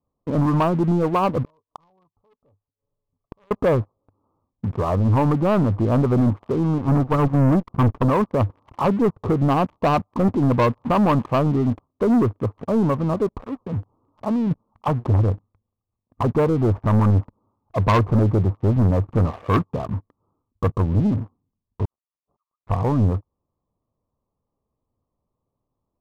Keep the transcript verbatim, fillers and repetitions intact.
and reminded me a lot about our purpose. Purpose. Driving home again at the end of an insanely overwhelming week from Kenosha, I just could not stop thinking about someone trying to extinguish the flame of another person. I mean, I get it. I get it if someone's about to make a decision that's going to hurt them. But believe me, following this